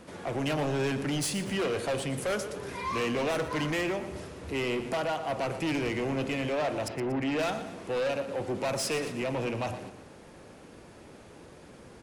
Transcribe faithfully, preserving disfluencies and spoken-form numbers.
Acuñamos desde el principio de Housing First, del hogar primero, eh, para, a partir de que uno tiene el hogar, la seguridad, poder ocuparse, digamos, de lo más